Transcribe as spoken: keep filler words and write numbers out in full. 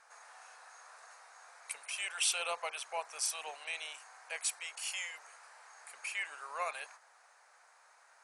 computer setup. I just bought this little mini X B Cube computer to run it.